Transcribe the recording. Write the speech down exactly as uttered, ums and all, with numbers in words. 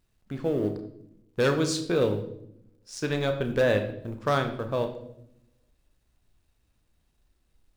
Behold, there was Phil, sitting up in bed and crying for help.